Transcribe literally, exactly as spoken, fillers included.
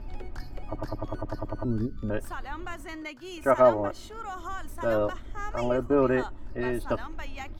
سلام به زندگی، سلام به شور و حال، سلام به همه خوبی‌ها، سلام به یکی